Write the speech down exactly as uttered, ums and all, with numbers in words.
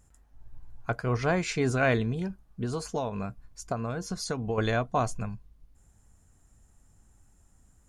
Окружающий Израиль мир, безусловно, становится все более опасным.